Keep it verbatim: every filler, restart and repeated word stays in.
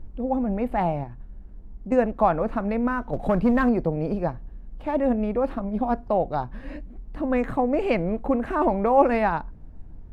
ตัวว่ามันไม่แฟร์เดือนก่อนตัวทำได้มากกว่าคนที่นั่งอยู่ตรงนี้อีกอะแค่เดือนนี้ตัวทำยอดตกอะทำไมเขาไม่เห็นคุณค่าของโดเลยอะ